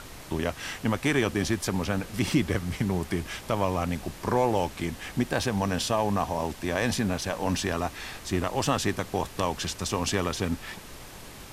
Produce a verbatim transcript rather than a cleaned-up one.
Ja mä kirjoitin sitten semmoisen viiden minuutin tavallaan niin kuin prologin, mitä semmoinen saunahaltija. Ensinnä se on siellä, siinä osa siitä kohtauksesta, se on siellä sen